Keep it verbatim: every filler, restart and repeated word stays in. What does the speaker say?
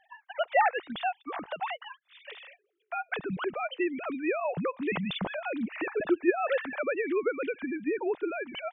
Beim Symposium noch nicht mehr an. Das ist die Arbeit, aber hier nur, wenn man das in den sehr großen Leiden hat.